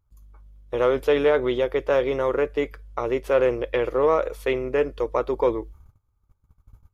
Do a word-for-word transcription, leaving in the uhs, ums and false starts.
Erabiltzaileak bilaketa egin aurretik, aditzaren erroa zein den topatuko du.